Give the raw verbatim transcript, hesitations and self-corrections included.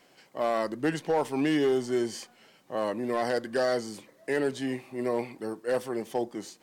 Uh, the biggest part for me is, is um, you know, I had the guys' energy, you know, their effort and focus